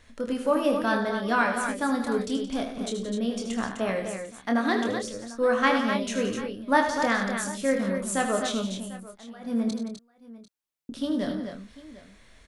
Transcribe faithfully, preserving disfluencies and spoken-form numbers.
But before he had gone many yards, he fell into a deep pit which had been made to trap bears, and the hunters, who were hiding in a tree, leapt down and secured him with several chains, and led him into the kingdom.